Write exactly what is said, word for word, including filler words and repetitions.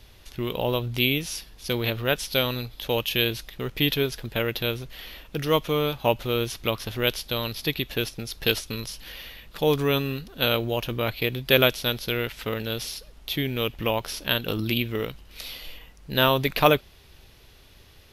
through all of these. So we have redstone, torches, repeaters, comparators, a dropper, hoppers, blocks of redstone, sticky pistons, pistons, cauldron, a water bucket, a daylight sensor, furnace, two node blocks, and a lever. Now the color